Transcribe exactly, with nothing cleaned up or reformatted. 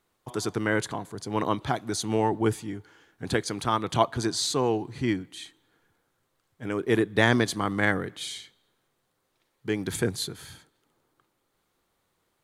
this at the marriage conference and want to unpack this more with you and take some time to talk because it's so huge. And it, it damaged my marriage being defensive.